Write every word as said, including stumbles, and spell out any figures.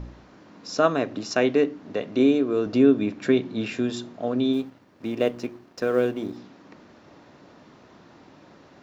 some have decided that they will deal with trade issues only bilaterally